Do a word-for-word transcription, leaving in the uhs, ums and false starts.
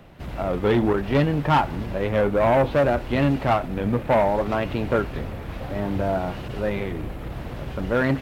Uh, they were gin and cotton. They had all set up gin and cotton in the fall of nineteen thirteen. And uh, they, some very interesting